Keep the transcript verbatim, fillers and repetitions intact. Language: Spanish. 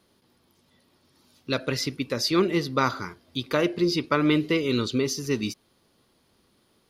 La precipitación es baja y cae principalmente en los meses de diciembre.